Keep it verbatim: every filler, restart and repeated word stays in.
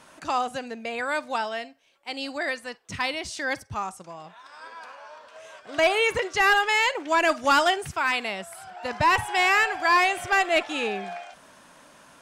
calls him the mayor of Welland, and he wears the tightest shirts possible. Ladies and gentlemen, one of Welland's finest, the best man, Ryan Smutnicki.